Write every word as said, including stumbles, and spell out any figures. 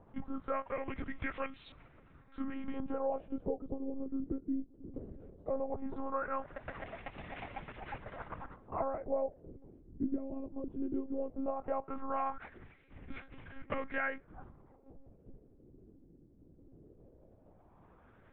You groups out, that'll make a big difference. So maybe in general I should just focus on the one hundred fifty. I don't know what he's doing right now. Alright, well, you've got a lot of punching to do if you want to knock out this rock. Okay.